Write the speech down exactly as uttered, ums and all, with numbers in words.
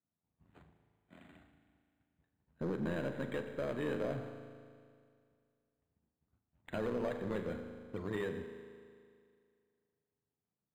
Other than that, I think that's about it. I, I really like the way the, the red